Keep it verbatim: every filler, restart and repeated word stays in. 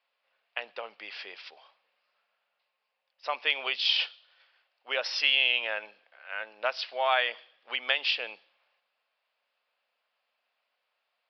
and don't be fearful. Something which we are seeing, and, and that's why we mention